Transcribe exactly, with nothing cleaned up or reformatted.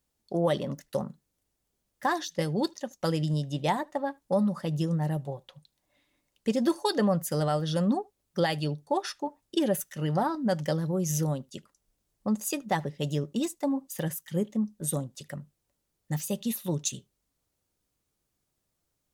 Уоллингтон. Каждое утро в половине девятого он уходил на работу. Перед уходом он целовал жену, гладил кошку и раскрывал над головой зонтик. Он всегда выходил из дому с раскрытым зонтиком. На всякий случай.